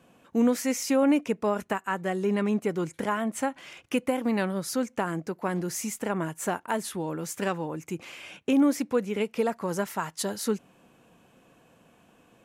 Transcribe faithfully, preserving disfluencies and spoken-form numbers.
Un'ossessione che porta ad allenamenti ad oltranza che terminano soltanto quando si stramazza al suolo, stravolti. E non si può dire che la cosa faccia soltanto